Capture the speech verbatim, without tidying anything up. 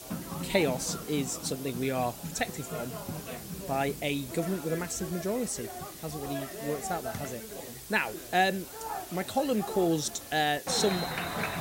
chaos is something we are protected from by a government with a massive majority. Hasn't really worked out that, has it? Now, um, my column caused uh, some